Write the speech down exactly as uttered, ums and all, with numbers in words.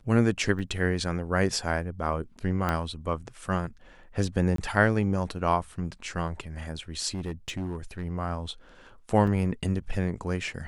One of the tributaries on the right side, about three miles above the front, has been entirely melted off from the trunk and has receded two or three miles, forming an independent glacier.